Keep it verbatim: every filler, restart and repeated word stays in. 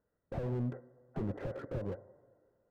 Poland and the Czech Republic.